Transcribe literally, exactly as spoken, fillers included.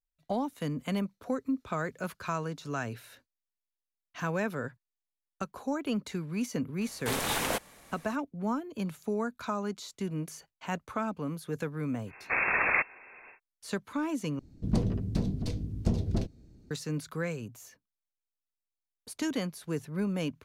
often an important part of college life. However, according to recent research, about one in four college students had problems with a roommate. Surprisingly, person's grades. Students with roommate